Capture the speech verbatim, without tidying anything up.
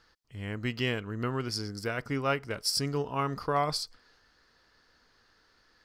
and begin. Remember, this is exactly like that single arm cross.